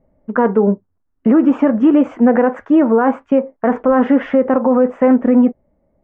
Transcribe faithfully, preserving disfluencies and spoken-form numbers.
В году люди сердились на городские власти, расположившие торговые центры не